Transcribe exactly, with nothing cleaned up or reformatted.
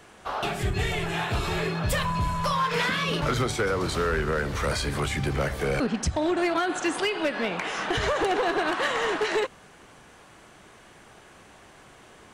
I just want to say that was very, very impressive what you did back there. He totally wants to sleep with me.